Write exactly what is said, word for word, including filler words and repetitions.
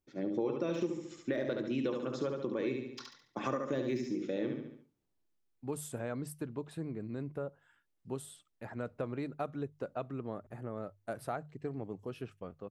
فاهم؟ فقلت اشوف لعبه جديده وفي نفس الوقت تبقى ايه، احرك فيها جسمي، فاهم؟ بص، هي ميزة البوكسنج ان انت، بص احنا التمرين قبل الت... قبل ما احنا ساعات كتير ما بنخشش فايتات.